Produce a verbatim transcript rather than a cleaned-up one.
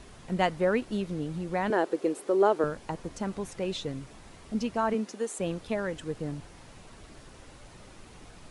And that very evening he ran up against the lover at the temple station, and he got into the same carriage with him.